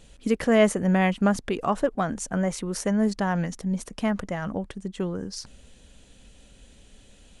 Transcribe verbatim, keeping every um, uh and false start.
He declares that the marriage must be off at once unless you will send those diamonds to Mister Camperdown or to the jewellers.